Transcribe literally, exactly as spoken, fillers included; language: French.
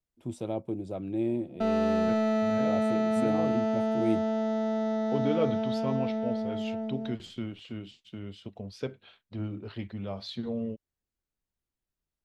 Tout cela peut nous amener et voilà, c'est c'est un- une perte, oui. Au-delà de tout ça, moi je pense hein, surtout que ce, ce, ce, ce concept de régulation